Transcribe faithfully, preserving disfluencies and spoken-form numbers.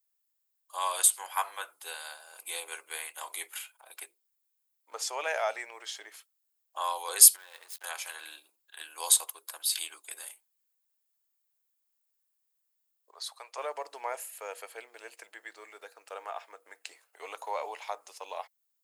اه اسمه محمد آه، جابر باين او جبر حاجه كده. بس هو لايق عليه نور الشريف. اه هو اسم اسم عشان ال... الوسط والتمثيل وكده يعني. بس وكان طالع برضو معاه في في فيلم ليلة البيبي دول ده، كان طالع مع احمد مكي، بيقول لك هو اول حد طلع